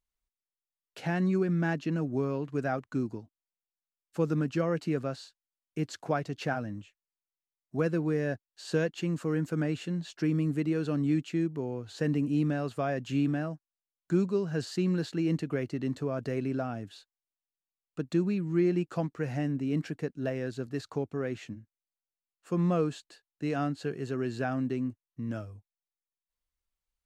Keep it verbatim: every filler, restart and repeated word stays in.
Can you imagine a world without Google? For the majority of us, it's quite a challenge. Whether we're searching for information, streaming videos on YouTube, or sending emails via Gmail, Google has seamlessly integrated into our daily lives. But do we really comprehend the intricate layers of this corporation? For most, the answer is a resounding no.